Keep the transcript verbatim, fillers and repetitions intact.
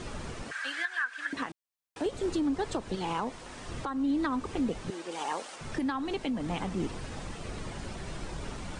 ไอ้เรื่องราวที่มันผ่านเฮ้ยจริงๆมันก็จบไปแล้วตอนนี้น้องก็เป็นเด็กดีไปแล้วคือน้องไม่ได้เป็นเหมือนในอดีต